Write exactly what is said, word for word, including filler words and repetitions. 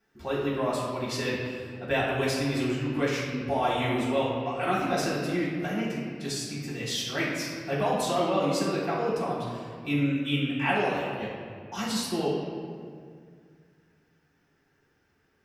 Completely, Bryce, from what he said about the West Indies. It was a good question by you as well. And I think I said it to you, they need to just stick to their strengths. They bowled so well. You said it a couple of times in, in Adelaide. I just thought,